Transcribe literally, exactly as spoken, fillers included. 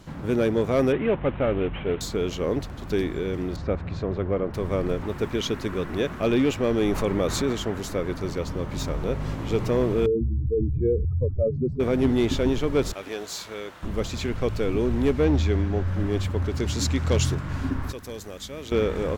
wynajmowane i opłacane przez rząd. Tutaj stawki są zagwarantowane na te pierwsze tygodnie, ale już mamy informację, zresztą w ustawie to jest jasno opisane, że to będzie kwota zdecydowanie mniejsza niż obecnie, a więc właściciel hotelu nie będzie mógł mieć pokrytych wszystkich kosztów. Co to oznacza? Że